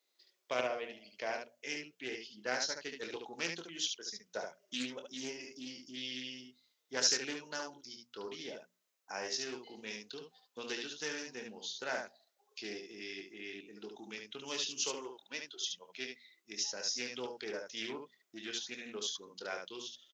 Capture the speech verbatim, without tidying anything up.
para verificar el pie Hirasa, que el documento que ellos presentaron, y, y, y, y hacerle una auditoría a ese documento, donde ellos deben demostrar que eh, el documento no es un solo documento, sino que está siendo operativo. Ellos tienen los contratos